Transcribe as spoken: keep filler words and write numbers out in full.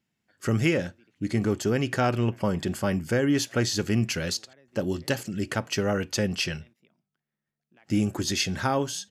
From here, we can go to any cardinal point and find various places of interest that will definitely capture our attention. The Inquisition House,